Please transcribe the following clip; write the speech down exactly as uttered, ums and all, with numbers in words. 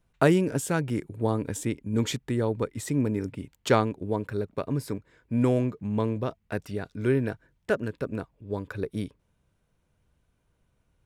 ꯑꯏꯪ ꯑꯁꯥꯒꯤ ꯋꯥꯡ ꯑꯁꯤ ꯅꯨꯡꯁꯤꯠꯇ ꯌꯥꯎꯕ ꯏꯁꯤꯡ ꯃꯅꯤꯜꯒꯤ ꯆꯥꯡ ꯋꯥꯡꯈꯠꯂꯛꯄ ꯑꯃꯁꯨꯡ ꯅꯣꯡ ꯃꯪꯕ ꯑꯇꯤꯌꯥ ꯂꯣꯏꯅꯅ ꯇꯞꯅ ꯇꯞꯅ ꯋꯥꯡꯈꯠꯂꯛꯏ꯫